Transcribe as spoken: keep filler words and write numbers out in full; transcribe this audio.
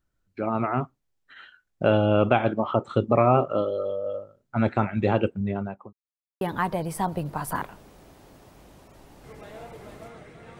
جامعة. آه بعد ما أخذت خبرة آه أنا كان عندي هدف إني أنا أكون yang ada di samping pasar.